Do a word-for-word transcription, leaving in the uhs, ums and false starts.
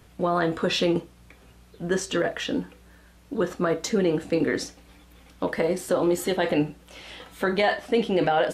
while I'm pushing this direction with my tuning fingers. Okay, so let me see if I can forget thinking about it.